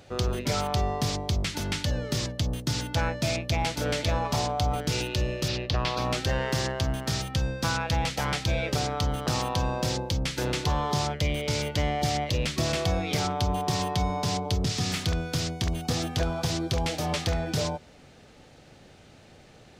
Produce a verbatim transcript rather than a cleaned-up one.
不要かき消すように当然晴れた気分のつもりでいくよ歌うのはベロ